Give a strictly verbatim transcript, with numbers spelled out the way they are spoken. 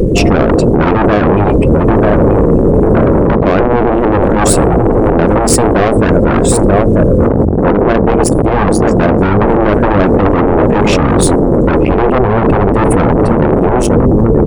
Strut. Later that week, later that week, upon meeting him in person, having seen both editors, both editors, one of my biggest fears is that no one would ever like them in the pictures. Repeated and working different, and usually